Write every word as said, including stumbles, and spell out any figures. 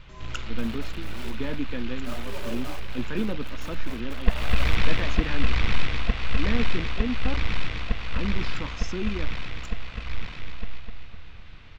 ليفاندوسكي وجابي كان جاي مع فريق، الفريق ما بتأثرش بغياب اي حد، ده تأثير هندسي. لكن انتر عنده الشخصية